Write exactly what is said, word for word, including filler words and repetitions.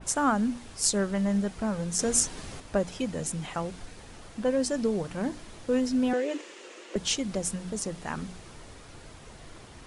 son serving in the provinces, but he doesn't help. There is a daughter who is married, but she doesn't visit them.